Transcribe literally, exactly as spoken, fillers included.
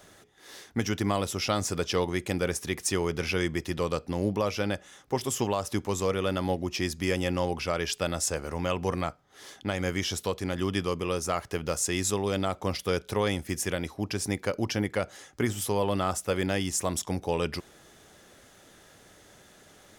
Međutim, male su šanse da će ovog vikenda restrikcije u ovoj državi biti dodatno ublažene, pošto su vlasti upozorile na moguće izbijanje novog žarišta na severu Melbourna. Naime, više stotina ljudi dobilo je zahtev da se izoluje nakon što je troje inficiranih učesnika, učenika prisustvovalo nastavi na Islamskom koledžu.